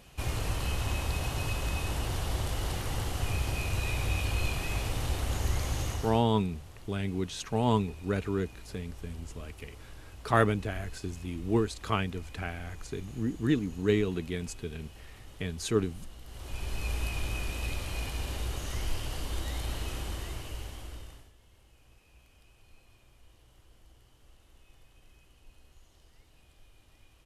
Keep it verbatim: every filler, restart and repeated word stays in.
Strong language, strong rhetoric, saying things like a carbon tax is the worst kind of tax. It re really railed against it and, and sort of